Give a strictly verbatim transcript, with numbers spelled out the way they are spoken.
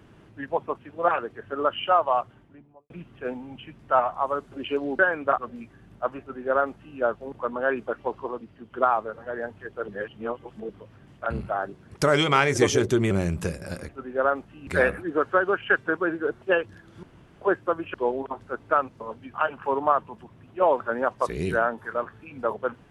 vi posso assicurare che se lasciava l'immondizia in città avrebbe ricevuto trenta di avviso di garanzia, comunque magari per qualcosa di più grave, magari anche per i sanitari. Tra le due mani si è scelto il Mimente. Avviso di garanzia, eh, dico, tra le due scelte poi dico, che questa vicenda uno altrettanto ha informato tutti gli organi, a partire sì. anche dal sindaco, per